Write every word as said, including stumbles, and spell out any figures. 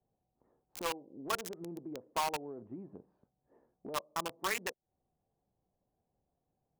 So what does it mean to be a follower of Jesus? Well, I'm afraid that